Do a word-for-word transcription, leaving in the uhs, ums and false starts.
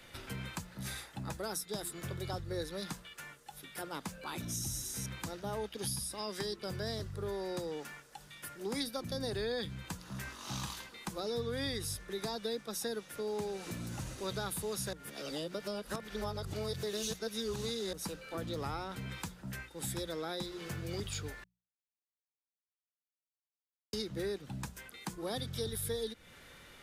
Abraço, Jeff, muito obrigado mesmo, hein? Fica na paz. Mandar outro salve aí também pro Luiz da Tenerê. Valeu, Luiz. Obrigado aí, parceiro, por, por dar força. Você pode ir lá, confira lá e muito show. Ribeiro. O Eric, ele fez... Ele...